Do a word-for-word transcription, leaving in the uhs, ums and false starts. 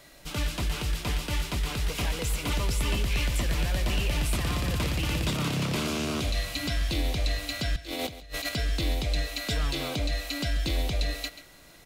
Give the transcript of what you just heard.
If I listen closely to the melody and sound of the beating drum. Drum.